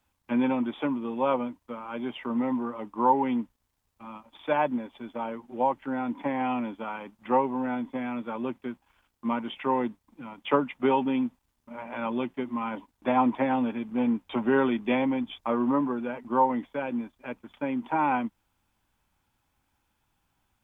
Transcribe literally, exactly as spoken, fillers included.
And then on December the eleventh, uh, I just remember a growing uh, sadness as I walked around town, as I drove around town, as I looked at my destroyed uh, church building, uh, and I looked at my downtown that had been severely damaged. I remember that growing sadness. At the same time,